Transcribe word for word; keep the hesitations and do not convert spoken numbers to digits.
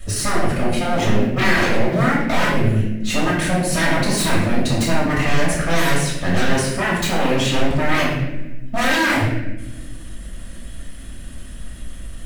Sign of confusion, rally, not battery. Geometry, silent to silent until with hands clasped and eyes full of change and pride. Why?